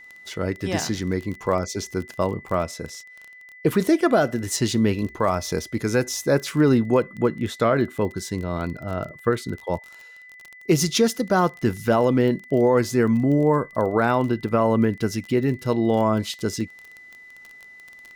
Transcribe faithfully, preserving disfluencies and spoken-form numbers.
right? The yeah. decision-making process, the development process. If we think about the decision-making process, because that's that's really what, what you started focusing on uh, first in the call, is it just about development, or is there more around the development? Does it get into launch? Does it